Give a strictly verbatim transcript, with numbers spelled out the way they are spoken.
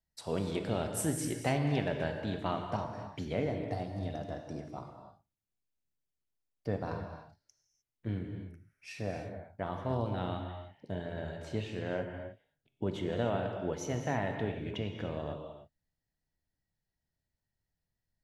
从一个自己待腻了的地方到别人待腻了的地方，对吧？嗯，是。然后呢，呃，其实我觉得我现在对于这个